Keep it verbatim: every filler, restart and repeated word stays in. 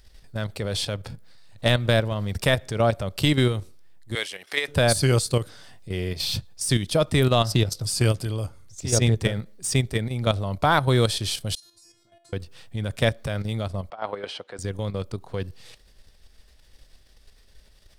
nem kevesebb ember van, mint kettő rajtam kívül. Görzsöny Péter. Sziasztok. És Szűcs Attila. Sziasztok. Szia Attila. Szia, szintén, szintén ingatlan páholyos, és most, hogy mind a ketten ingatlan páholyosok, ezért gondoltuk, hogy